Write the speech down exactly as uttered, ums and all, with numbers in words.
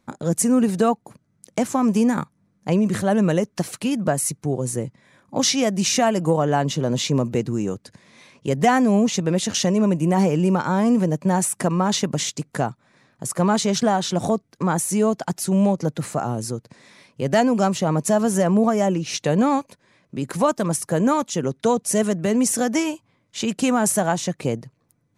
רצינו לבדוק איפה המדינה, האם היא בכלל ממלאת תפקיד בסיפור הזה, או שהיא אדישה לגורלן של הנשים הבדואיות. ידענו שבמשך שנים המדינה העלימה עין ונתנה הסכמה שבשתיקה, הסכמה שיש לה השלכות מעשיות עצומות לתופעה הזאת. ידענו גם שהמצב הזה אמור היה להשתנות בעקבות המסקנות של אותו צוות בין משרדי שהקימה השרה שקד.